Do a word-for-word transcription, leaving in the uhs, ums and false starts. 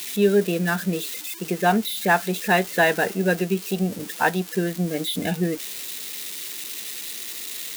Tiere demnach nicht. Die Gesamtsterblichkeit sei bei übergewichtigen und adipösen Menschen erhöht.